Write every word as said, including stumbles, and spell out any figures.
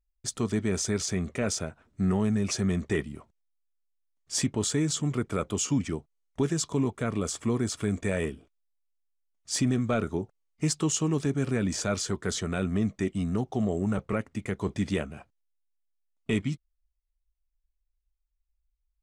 Esto debe hacerse en casa, no en el cementerio. Si posees un retrato suyo, puedes colocar las flores frente a él. Sin embargo, esto solo debe realizarse ocasionalmente y no como una práctica cotidiana. Evita